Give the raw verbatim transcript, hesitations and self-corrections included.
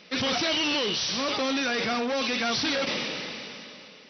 For seven months. Not only that he can walk, he can see.